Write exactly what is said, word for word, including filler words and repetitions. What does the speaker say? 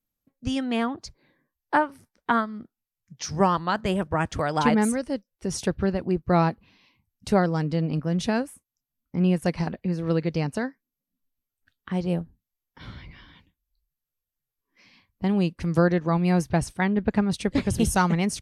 the amount of um, drama they have brought to our lives. Do you remember the, the stripper that we brought to our London, England shows? And he was like, had, he was a really good dancer. I do. Oh my God. Then we converted Romeo's best friend to become a stripper because we saw him on Instagram.